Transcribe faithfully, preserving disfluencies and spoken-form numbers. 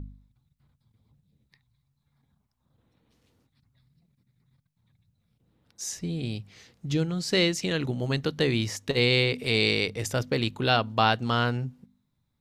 Sí, yo no sé si en algún momento te viste eh, estas películas Batman,